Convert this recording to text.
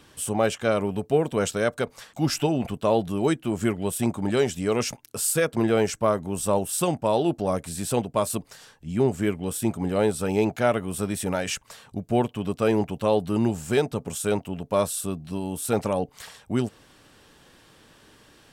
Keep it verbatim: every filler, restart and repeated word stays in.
O mais caro do Porto, esta época, custou um total de oito vírgula cinco milhões de euros, sete milhões pagos ao São Paulo pela aquisição do passe e um vírgula cinco milhões em encargos adicionais. O Porto detém um total de noventa por cento do passe do Central. Will